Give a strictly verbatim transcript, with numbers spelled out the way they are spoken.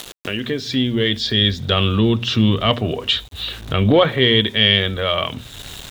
Now you can see where it says download to Apple Watch. Now go ahead and um,